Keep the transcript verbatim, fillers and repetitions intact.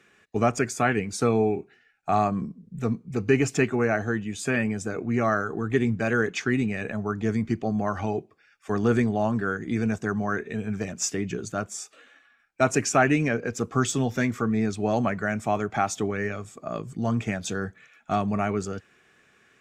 Well, that's exciting. So um, the the biggest takeaway I heard you saying is that we are we're getting better at treating it, and we're giving people more hope for living longer, even if they're more in advanced stages. That's that's exciting. It's a personal thing for me as well. My grandfather passed away of of lung cancer um, when I was a